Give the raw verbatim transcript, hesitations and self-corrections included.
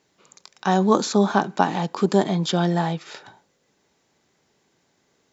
I worked so hard but I couldn't enjoy life